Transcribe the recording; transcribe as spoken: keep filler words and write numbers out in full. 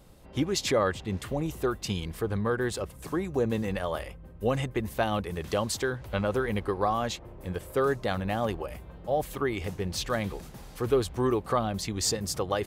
He was charged in twenty thirteen for the murders of three women in L A. One had been found in a dumpster, another in a garage, and the third down an alleyway. All three had been strangled. For those brutal crimes, he was sentenced to life